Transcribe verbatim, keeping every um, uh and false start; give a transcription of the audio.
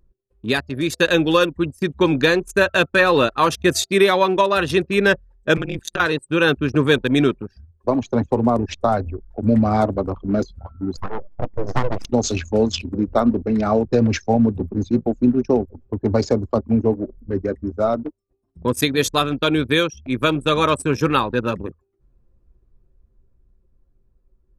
E ativista angolano conhecido como Gangsta apela aos que assistirem ao Angola-Argentina a manifestarem-se durante os noventa minutos. Vamos transformar o estádio como uma arma de arremesso da revolução, apesar das nossas vozes gritando bem alto, temos fome do princípio ao fim do jogo, porque vai ser de fato um jogo mediatizado. Consigo deste lado António Deus e vamos agora ao seu jornal D W.